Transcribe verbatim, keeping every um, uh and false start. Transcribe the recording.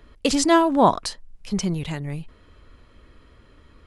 "It is now what?" continued Henry.